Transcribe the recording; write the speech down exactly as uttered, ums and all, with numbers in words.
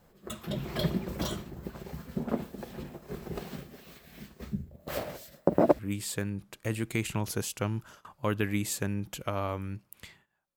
recent educational system or the recent um,